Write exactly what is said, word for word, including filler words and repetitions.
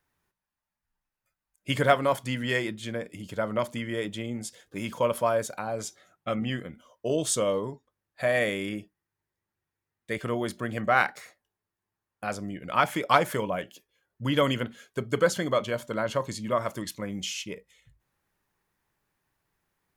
He could have enough deviated gene- He could have enough deviated genes that he qualifies as a mutant. Also, hey, they could always bring him back as a mutant. I feel. I feel like we don't even. The, the best thing about Jeff the Land Shark is you don't have to explain shit.